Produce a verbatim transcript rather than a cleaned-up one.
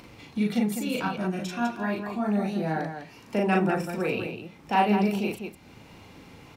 You can see up in the top right corner here the number three. That indicates